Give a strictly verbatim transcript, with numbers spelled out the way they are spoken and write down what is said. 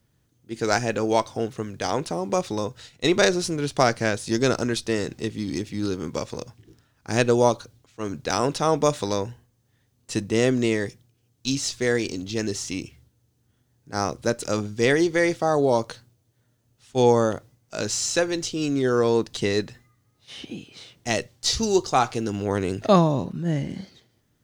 because I had to walk home from downtown Buffalo. Anybody that's listening to this podcast, you're gonna understand if you if you live in Buffalo. I had to walk from downtown Buffalo to damn near East Ferry in Genesee. Now that's a very very far walk for a seventeen year old kid. Sheesh. At two o'clock in the morning. Oh man.